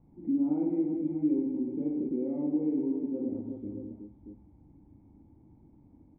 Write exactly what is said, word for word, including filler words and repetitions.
Ultimare simile a un concerto per oboe e voci da basso.